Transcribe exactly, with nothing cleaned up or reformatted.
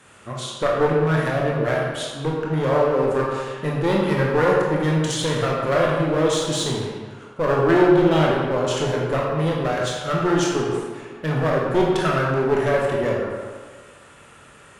I'll start holding my hat in wraps, looked me all over, and then in a breath began to say how glad he was to see me, what a real delight it was to have got me at last under his roof, and what a good time we would have together.